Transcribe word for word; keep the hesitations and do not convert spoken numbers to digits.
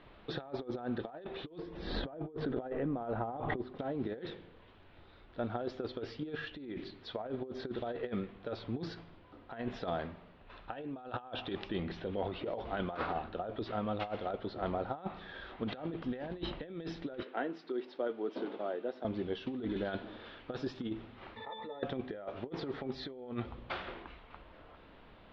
h soll sein drei plus zwei Wurzel drei m mal h plus Kleingeld. Dann heißt das, was hier steht, zwei Wurzel drei m, das muss eins sein. ein mal h steht links, dann brauche ich hier auch ein mal h. drei plus ein mal h, drei plus ein mal h. Und damit lerne ich, m ist gleich eins durch zwei Wurzel drei. Das haben Sie in der Schule gelernt. Was ist die Ableitung der Wurzelfunktion?